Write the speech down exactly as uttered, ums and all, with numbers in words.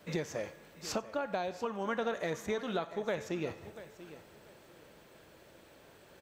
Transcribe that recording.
जैसा है, सबका डायपोल मोमेंट अगर ऐसे है तो लाखों का ऐसे ही है।